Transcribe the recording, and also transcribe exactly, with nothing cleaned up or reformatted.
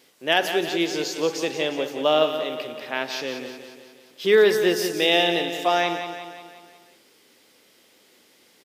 And that's when Jesus looks at him with love and compassion. Here is this man in fine